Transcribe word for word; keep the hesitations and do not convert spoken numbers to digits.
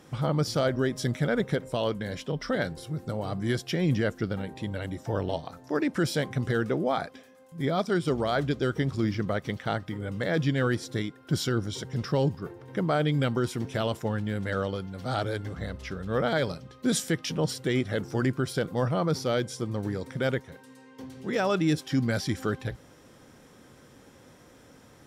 Homicide rates in Connecticut followed national trends, with no obvious change after the nineteen ninety-four law. forty percent compared to what? The authors arrived at their conclusion by concocting an imaginary state to serve as a control group, combining numbers from California, Maryland, Nevada, New Hampshire, and Rhode Island. This fictional state had forty percent more homicides than the real Connecticut. Reality is too messy for a technology.